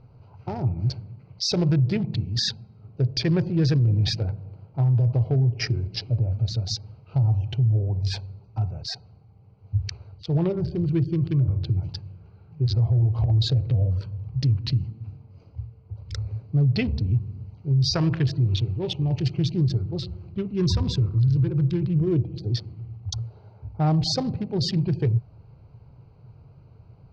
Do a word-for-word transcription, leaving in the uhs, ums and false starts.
and some of the duties that Timothy as a minister and that the whole church at Ephesus have towards others. So one of the things we're thinking about tonight is the whole concept of duty. Now, duty in some Christian circles, not just Christian circles, duty in some circles is a bit of a dirty word these days. Um, some people seem to think